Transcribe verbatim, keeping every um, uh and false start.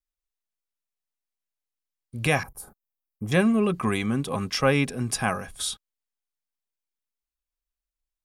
GATT, General Agreement on Trade and Tariffs.